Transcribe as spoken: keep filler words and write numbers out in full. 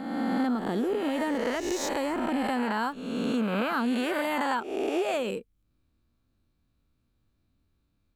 நம்ம கல்லூரி மைதானத்துல pitch தயார் பண்ணிட்டாங்கடா. இனிமே அங்கேயே விளையாடலாம். ஏய்